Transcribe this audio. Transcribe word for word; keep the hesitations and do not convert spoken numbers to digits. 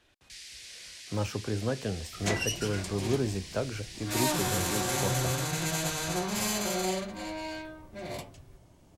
Нашу признательность мне хотелось бы выразить также и группе «Звезды спорта».